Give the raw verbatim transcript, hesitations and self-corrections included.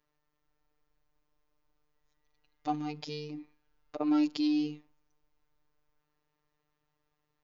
Помоги, помоги.